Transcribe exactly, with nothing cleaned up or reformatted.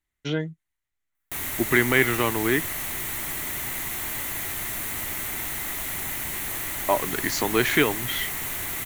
O primeiro John Wick. Oh, e são dois filmes.